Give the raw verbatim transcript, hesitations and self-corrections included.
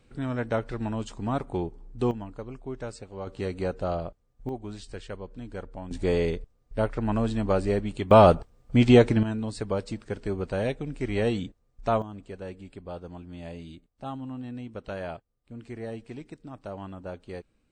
रखने वाले डॉक्टर मनोज कुमार को दो माह कबल कोयटा से अगवा किया गया था। वो गुज़िश्ता शब अपने घर पहुंच गए। डॉक्टर मनोज ने बाजियाबी के बाद मीडिया के नुमाइंदों से बातचीत करते हुए बताया कि उनकी रिहाई तावान की अदायगी के बाद अमल में आई। ताहम उन्होंने नहीं बताया कि उनकी रिहाई के लिए कितना तावान अदा किया।